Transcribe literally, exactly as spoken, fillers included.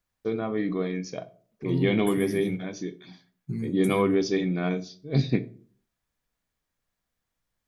Es una vergüenza que yo no Ok, volví a ese gimnasio, que yo no volví a entiendo. ese gimnasio.